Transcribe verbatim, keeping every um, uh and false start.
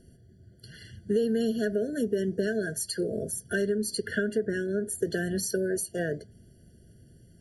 They may have only been balance tools, items to counterbalance the dinosaur's head.